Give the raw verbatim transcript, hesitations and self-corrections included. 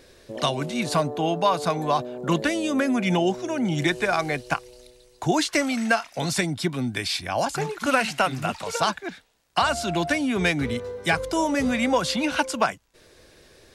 おじいさんとおばあさんは露天湯巡りのお風呂に入れてあげた。こうしてみんな温泉気分で幸せに暮らしたんだとさ。アース露天湯巡り薬湯巡りも新発売。